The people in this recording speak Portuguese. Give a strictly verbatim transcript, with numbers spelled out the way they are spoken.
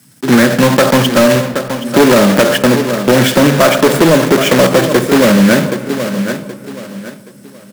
não está constando fulano, está constando, constando pastor fulano, porque eu chamar pastor fulano, né?